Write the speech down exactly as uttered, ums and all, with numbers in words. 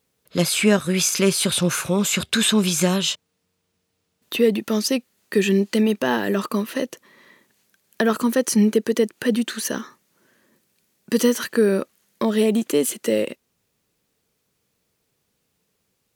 La sueur ruisselait sur son front, sur tout son visage. Tu as dû penser que je ne t'aimais pas, alors qu'en fait... Alors qu'en fait, ce n'était peut-être pas du tout ça. Peut-être que, en réalité, c'était...